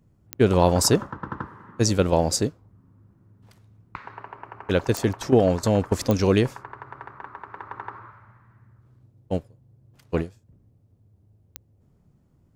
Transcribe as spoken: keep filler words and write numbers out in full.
Il va devoir avancer. Vas-y, il va devoir avancer. Il a peut-être fait le tour en, faisant, en profitant du relief. Bon, relief.